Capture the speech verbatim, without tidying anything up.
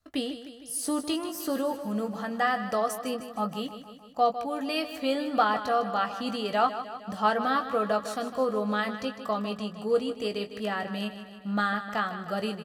तथापि, सुटिङ सुरु हुनुभन्दा दस दिनअघि कपुरले फिल्मबाट बाहिरिएर धर्मा प्रोडक्सनको रोमान्टिक कमेडी गोरी तेरे प्यार मेमा काम गरिन्।